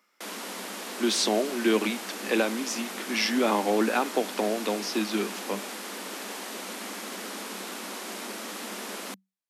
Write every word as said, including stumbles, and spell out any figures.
Le son, le rythme et la musique jouent un rôle important dans ses œuvres.